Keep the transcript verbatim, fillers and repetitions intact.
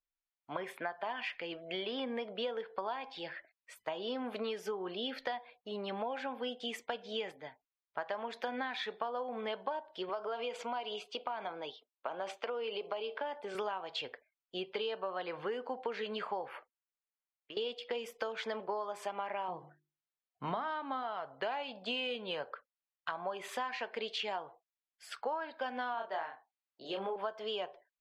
Мы с Наташкой в длинных белых платьях стоим внизу у лифта и не можем выйти из подъезда, потому что наши полоумные бабки во главе с Марьей Степановной понастроили баррикад из лавочек и требовали выкуп у женихов. Петька истошным голосом орал: «Мама, дай денег!» А мой Саша кричал: «Сколько надо?» Ему в ответ: